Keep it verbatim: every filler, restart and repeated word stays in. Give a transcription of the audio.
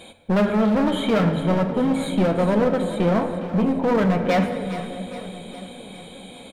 Les resolucions de la Comissió de Valoració vinculen aquests